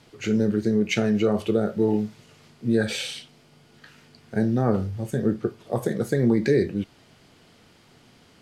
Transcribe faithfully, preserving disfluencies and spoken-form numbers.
and everything would change after that. Well, yes and no. I think we. I think the thing we did was